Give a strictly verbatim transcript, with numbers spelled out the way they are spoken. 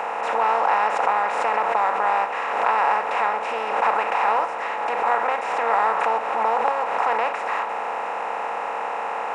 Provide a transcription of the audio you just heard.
as well as our Santa Barbara uh, County Public Health Departments through our mobile clinics.